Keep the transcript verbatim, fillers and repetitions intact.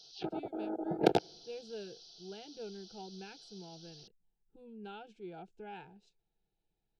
Do you remember? There's a landowner called Maximov in it, whom Nozdryov thrashed.